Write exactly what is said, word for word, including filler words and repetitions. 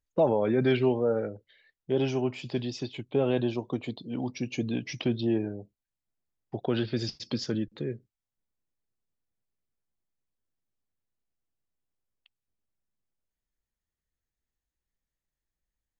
Ça va, il y a des jours, euh, il y a des jours où tu te dis c'est super, il y a des jours que tu, te- où tu, tu, tu te dis euh, pourquoi j'ai fait cette spécialité.